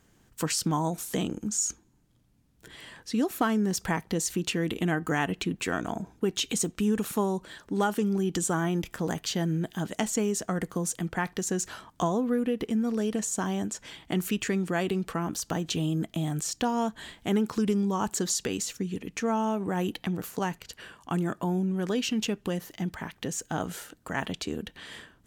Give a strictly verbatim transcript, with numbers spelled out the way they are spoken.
for small things. So you'll find this practice featured in our gratitude journal, which is a beautiful, lovingly designed collection of essays, articles, and practices, all rooted in the latest science and featuring writing prompts by Jane Ann Staw, and including lots of space for you to draw, write, and reflect on your own relationship with and practice of gratitude.